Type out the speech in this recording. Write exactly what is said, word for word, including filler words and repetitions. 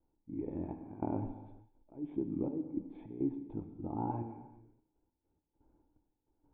Yes, I should like a taste of life.